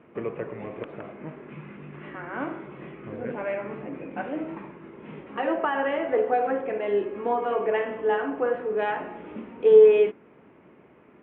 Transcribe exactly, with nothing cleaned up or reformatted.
pelota como atrasada, ¿no? Ajá. Entonces, a ver, vamos a intentarle. Algo padre del juego es que en el modo Grand Slam puedes jugar eh,